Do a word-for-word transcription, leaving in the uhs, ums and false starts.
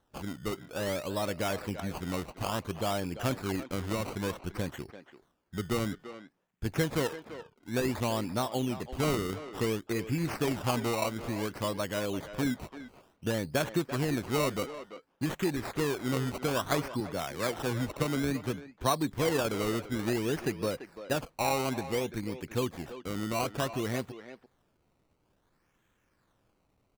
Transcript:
the, uh, a lot of guys think he's the most talented guy in the country and who has the most potential. But then, potential lays on not only the player, so if he stays humble, obviously works hard like I always preach, then that's good for him as well, but this kid is still, you know, he's still a high school guy, right? So he's coming in to probably play out of there, let's be realistic, but that's all I'm developing with the coaches. And, you know, I talked to a handful